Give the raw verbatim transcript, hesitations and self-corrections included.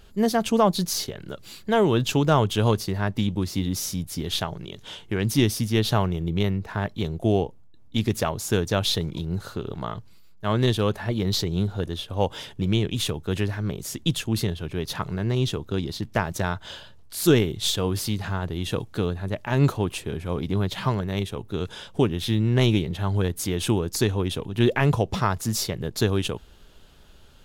那是他出道之前了。那如果是出道之后，其实他第一部戏是《西街少年》，有人记得《西街少年》里面他演过一个角色叫沈银河吗？然后那时候他演沈银河的时候，里面有一首歌，就是他每次一出现的时候就会唱，那那一首歌也是大家最熟悉他的一首歌，他在安可曲的时候一定会唱的那一首歌，或者是那个演唱会结束的最后一首歌，就是安可帕之前的最后一首歌。